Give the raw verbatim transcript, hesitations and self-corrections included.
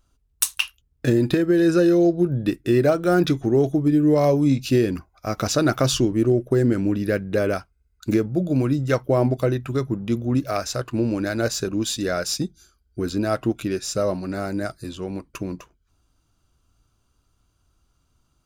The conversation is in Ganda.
Enteebereza y'obudde eraga nti ku lwokubiri lwa wiiki eno akasana kasuubirwa okwememulira ddala ng'ebbugumu lijja kwambuka lituuke ku diguli asatu mu munaana Selusiyasi we zinaatuukira essaawa munaana ez'omu ttuntu.